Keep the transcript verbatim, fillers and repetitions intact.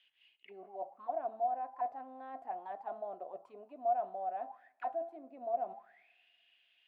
Riwruok moro amora kata ng'ato ang'ata mondo otim gimoro amora kata otim gimoro amora